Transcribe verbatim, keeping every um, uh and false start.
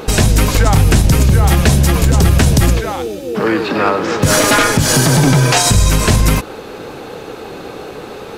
Original.